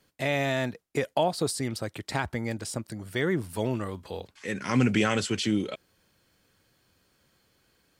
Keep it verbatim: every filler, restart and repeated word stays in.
And it also seems like you're tapping into something very vulnerable. And I'm going to be honest with you.